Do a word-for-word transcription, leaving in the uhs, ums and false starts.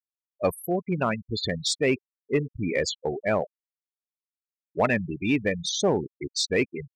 a forty-nine percent stake in P S O L. one M D B then sold its stake in